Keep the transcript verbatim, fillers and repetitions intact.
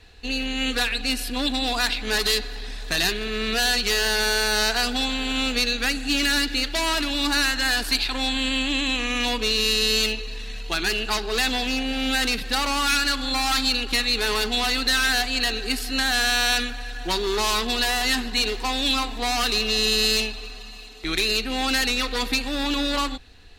من بعد اسمه أحمد فلما جاءهم بالبينات قالوا هذا سحر مبين ومن أظلم ممن افترى على الله الكذب وهو يدعى إلى الإسلام والله لا يهدي القوم الظالمين يريدون ليطفئوا نور الله